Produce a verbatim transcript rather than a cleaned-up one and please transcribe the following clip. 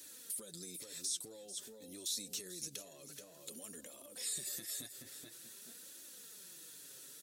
Fred Lee, scroll, and you'll see Carrie the dog, the Wonder Dog.